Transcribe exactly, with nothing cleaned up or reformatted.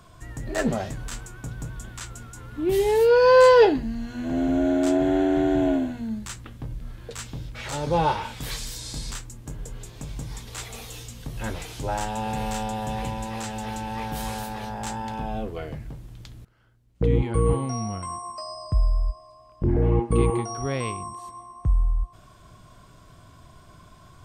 Yan ba? Yan! Aba! Ano? Flower. Do your homework. Get good grades.